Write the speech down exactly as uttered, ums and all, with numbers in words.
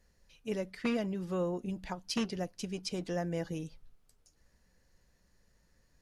Il accueille à nouveau une partie de l'activité de la mairie.